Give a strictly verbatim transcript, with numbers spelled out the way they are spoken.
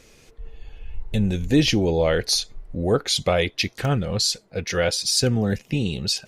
In the visual arts, works by Chicanos address similar themes